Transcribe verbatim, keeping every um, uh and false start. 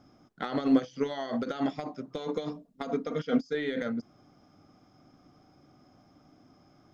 عمل مشروع بتاع محطة طاقة محطة طاقة شمسية كان